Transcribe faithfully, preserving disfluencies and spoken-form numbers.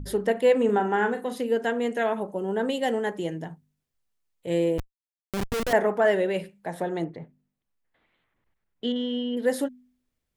resulta que mi mamá me consiguió también trabajo con una amiga en una tienda, eh, tienda de ropa de bebés, casualmente. Y resulta